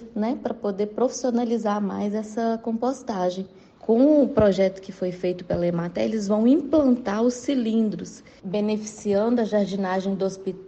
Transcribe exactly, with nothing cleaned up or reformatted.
né, para poder profissionalizar mais essa compostagem. Com o projeto que foi feito pela Emater, eles vão implantar os cilindros, beneficiando a jardinagem do hospital